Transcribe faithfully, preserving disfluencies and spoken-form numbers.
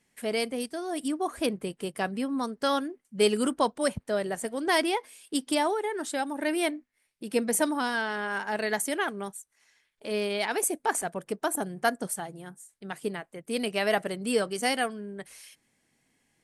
diferentes y todo, y hubo gente que cambió un montón del grupo opuesto en la secundaria y que ahora nos llevamos re bien y que empezamos a, a relacionarnos. Eh, a veces pasa, porque pasan tantos años, imagínate, tiene que haber aprendido, quizá era un